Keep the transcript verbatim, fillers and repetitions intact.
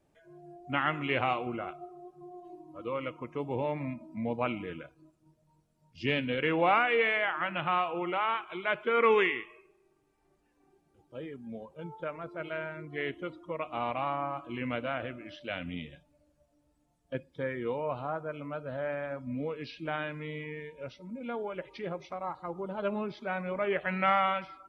نعم لهؤلاء هذول كتبهم مضللة. جن رواية عن هؤلاء لا تروي. طيب مو أنت مثلا جاي تذكر آراء لمذاهب إسلامية، أنت يو هذا المذهب مو إسلامي، من الأول احكيها بصراحة وقول هذا مو إسلامي وريح الناس.